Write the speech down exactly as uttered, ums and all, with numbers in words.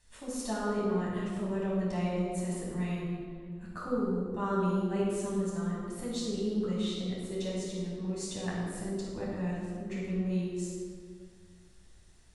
For starlit night had followed on the day of incessant rain, a cool, balmy, late summer's night, essentially English in its suggestion of moisture and scent of wet earth and dripping leaves.